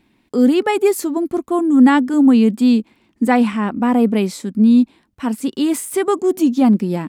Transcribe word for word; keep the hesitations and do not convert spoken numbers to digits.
ओरैबायदि सुबुंफोरखौ नुना गोमोयो दि जायहा बारायब्राय सुतनि फारसे एसेबो गुदि गियान गैया।